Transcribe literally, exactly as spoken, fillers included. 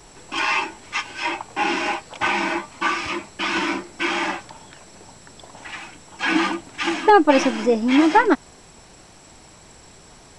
Tama pala sa buzehin mo, tama?